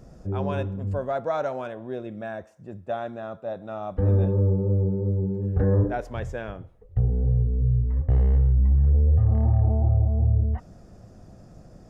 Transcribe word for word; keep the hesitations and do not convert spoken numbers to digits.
I want it, for vibrato, I want it really max, just dime out that knob, and then that's my sound.